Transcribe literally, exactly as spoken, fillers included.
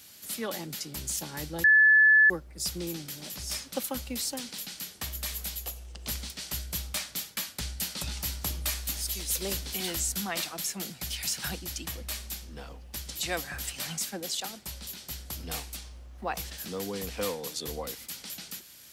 feel empty inside, like work is meaningless. What the fuck you say? Excuse me. Is my job someone who cares about you deeply? No. Did you ever have feelings for this job? No. Wife? No way in hell is it a wife.